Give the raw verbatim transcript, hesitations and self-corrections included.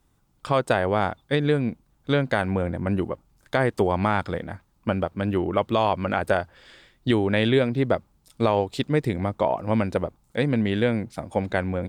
เข้าใจว่าเอ้ยเรื่องเรื่องการเมืองเนี่ยมันอยู่แบบใกล้ตัวมากเลยนะมันแบบมันอยู่รอบๆมันอาจจะอยู่ในเรื่องที่แบบเราคิดไม่ถึงมาก่อนว่ามันจะแบบเอ้ยมันมีเรื่องสังคมการเมือง